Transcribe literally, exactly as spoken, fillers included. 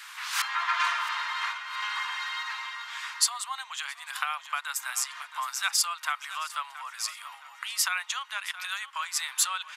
سازمان مجاهدین خلق بعد از نزدیک به پانزده سال تبلیغات و مبارزه حقوقی سرانجام در ابتدای پاییز امسال